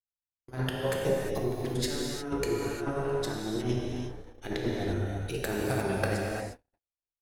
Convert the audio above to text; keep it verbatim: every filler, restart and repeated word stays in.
Matoke kun cam ki maro camone atye ka neno i kampala